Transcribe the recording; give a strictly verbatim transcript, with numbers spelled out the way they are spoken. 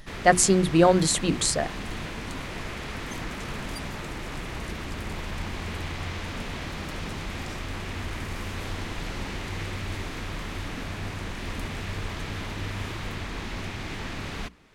That seems beyond dispute, sir.